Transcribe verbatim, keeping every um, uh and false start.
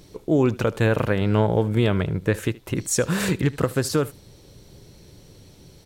ultraterreno, ovviamente fittizio. Il professor